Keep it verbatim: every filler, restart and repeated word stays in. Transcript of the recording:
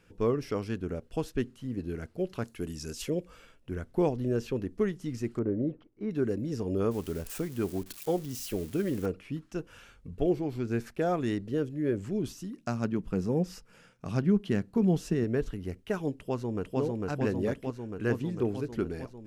Paul, chargé de la prospective et de la contractualisation, de la coordination des politiques économiques et de la mise en œuvre de la feuille de route Ambition deux mille vingt-huit. Bonjour Joseph Karl et bienvenue à vous aussi à Radio Présence. Radio qui a commencé à émettre il y a quarante-trois ans maintenant, à Blagnac, la ville dont vous êtes le maire.